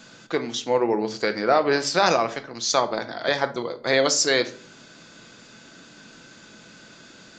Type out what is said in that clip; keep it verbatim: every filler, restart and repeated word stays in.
ممكن مسمار وبربطه تاني. لا بس سهل على فكرة، مش صعبة يعني، أي حد. هي بس